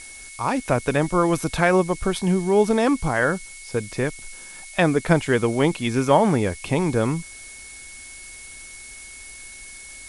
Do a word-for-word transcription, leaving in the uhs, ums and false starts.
"I thought that emperor was the title of a person who rules an empire," said Tip, "and the country of the Winkies is only a kingdom."